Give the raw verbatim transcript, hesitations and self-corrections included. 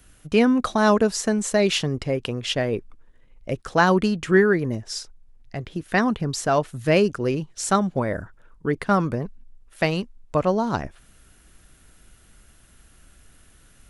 dim cloud of sensation taking shape, a cloudy dreariness, and he found himself vaguely somewhere, recumbent, faint but alive.